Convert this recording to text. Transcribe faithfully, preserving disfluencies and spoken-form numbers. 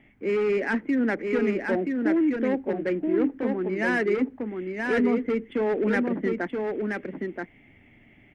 Eh, ha sido una acción eh, en conjunto, ha sido una acción en con veintidós comunidades, comunidades. Hemos hecho una presentación, una presentación.